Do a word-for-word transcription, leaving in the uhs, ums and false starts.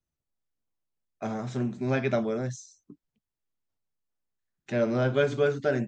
Ah, solo no sabe qué tan bueno es. Claro, no sabe cuál es, cuál es su talento.